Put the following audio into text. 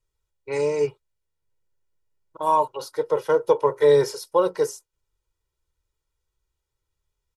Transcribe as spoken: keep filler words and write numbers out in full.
Ey, no, pues qué perfecto, porque se supone que es,